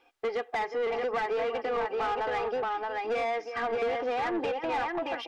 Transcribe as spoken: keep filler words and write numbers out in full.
तो जब पैसे देने की बारी आएगी तो लोग बहाना लाएंगे बहाना लाएंगे हम देख रहे हैं हम देख रहे हैं हम देख